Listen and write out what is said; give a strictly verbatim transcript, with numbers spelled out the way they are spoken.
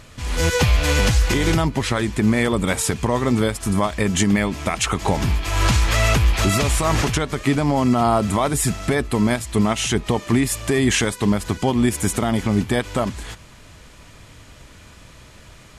Ili nam pošaljite mail adrese program dvesta dva at gmail dot com. Za sam početak idemo na dvadeset peto mesto naše top liste i šesto mesto pod liste stranih noviteta.